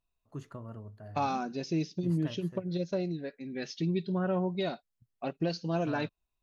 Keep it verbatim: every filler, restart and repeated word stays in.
कुछ कवर होता है है ना, हाँ, जैसे इसमें इस टाइप म्यूचुअल से। फंड जैसा इन्वेस्टिंग भी तुम्हारा हो गया, और प्लस तुम्हारा लाइफ हाँ